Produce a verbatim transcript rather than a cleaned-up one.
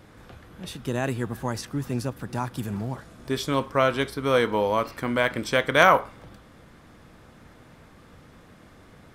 I should get out of here before I screw things up for Doc even more. Additional projects available. I'll have to come back and check it out.